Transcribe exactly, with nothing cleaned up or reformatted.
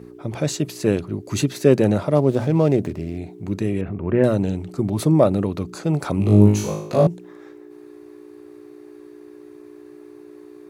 한 팔십 세 그리고 구십 세 되는 할아버지 할머니들이 무대 위에서 노래하는 그 모습만으로도 큰 감동을 주었던